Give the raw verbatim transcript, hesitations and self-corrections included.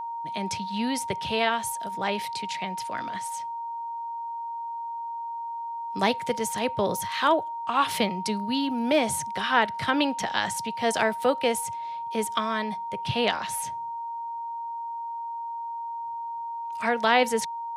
and to use the chaos of life to transform us. Like the disciples, how often do we miss God coming to us because our focus is on the chaos? Our lives as